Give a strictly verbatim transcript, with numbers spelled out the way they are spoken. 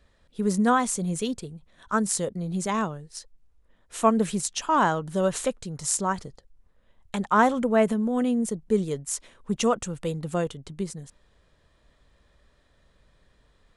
He was nice in his eating, uncertain in his hours, fond of his child, though affecting to slight it, and idled away the mornings at billiards, which ought to have been devoted to business.